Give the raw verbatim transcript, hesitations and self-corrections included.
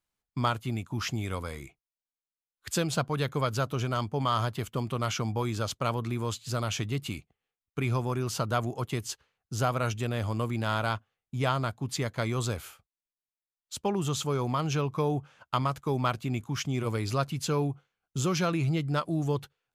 Martiny Kušnírovej. Chcem sa poďakovať za to, že nám pomáhate v tomto našom boji za spravodlivosť za naše deti, prihovoril sa davu otec zavraždeného novinára Jána Kuciaka Jozef. Spolu so svojou manželkou a matkou Martiny Kušnírovej Zlaticou zožali hneď na úvod